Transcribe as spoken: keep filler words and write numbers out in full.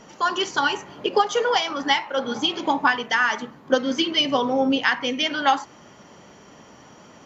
condições e continuemos, né, produzindo com qualidade, produzindo em volume, atendendo o nosso